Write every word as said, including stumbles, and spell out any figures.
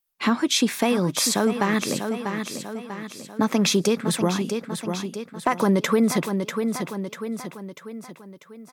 How had she failed so badly? Nothing she did was right. Back when the twins had when the twins had when the twins had when the twins had when the twins